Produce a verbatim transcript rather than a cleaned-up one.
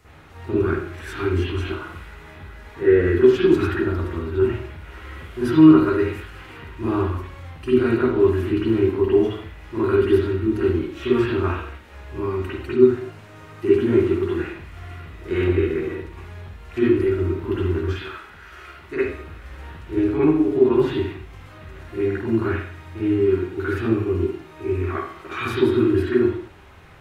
今回参入しました。えー、どうしても助けたかったんですよね。でその中で、まあ、機械加工でできないことを、まあ、外注さんに言ったりしましたが、まあ、結局、できないということで、えー、準備できることになりました。で、えー、この方法がもし、えー、今回、えー、お客さんの方に、えー、発送するんですけど、